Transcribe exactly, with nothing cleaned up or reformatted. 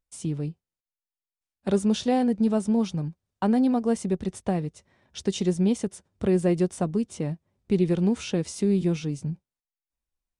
Сивой. Размышляя над невозможным, она не могла себе представить, что через месяц произойдет событие, перевернувшее всю ее жизнь.